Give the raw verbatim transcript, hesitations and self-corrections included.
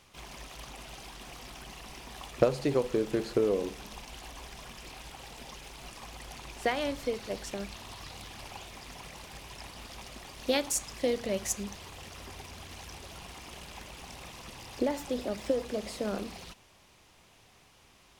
Lass dich auf Fehlplex hören. Sei ein Fehlplexer. Jetzt Fehlplexen. Lass dich auf Fehlplex hören.